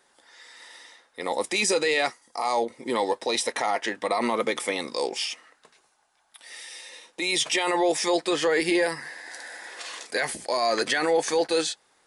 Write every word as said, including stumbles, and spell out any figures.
You know, if these are there, I'll, you know, replace the cartridge, but I'm not a big fan of those. These general filters right here, they're uh, the general filters.